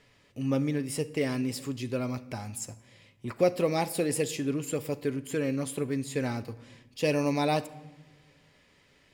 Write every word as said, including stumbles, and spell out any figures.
un bambino di sette anni sfuggito alla mattanza. Il quattro marzo l'esercito russo ha fatto irruzione nel nostro pensionato. C'erano malati